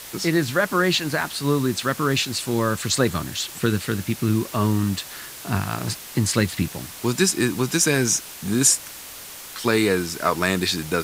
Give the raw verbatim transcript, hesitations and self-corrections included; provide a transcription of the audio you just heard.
This it is reparations, absolutely. It's reparations for, for slave owners, for the for the people who owned uh, enslaved people. Was this was this as this play as outlandish as it does